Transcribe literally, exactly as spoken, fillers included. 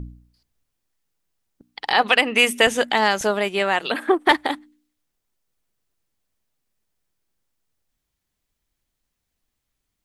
Aprendiste a, so- a sobrellevarlo.